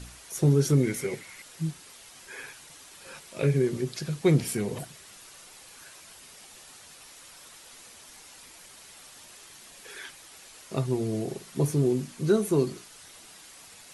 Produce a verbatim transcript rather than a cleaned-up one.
存在するんですよ。あれね、めっちゃかっこいいんですよ。あの、まあ、その、ジャズを